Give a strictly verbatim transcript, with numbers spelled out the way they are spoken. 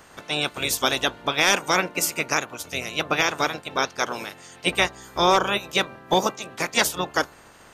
करते हैं पुलिस वाले जब बगैर वारंट किसी के घर घुसते हैं। ये बगैर वारंट की बात कर रहा हूँ मैं, ठीक है। और ये बहुत ही घटिया सलूक कर